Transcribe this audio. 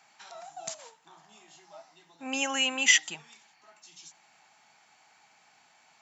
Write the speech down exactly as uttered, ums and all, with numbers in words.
милые мишки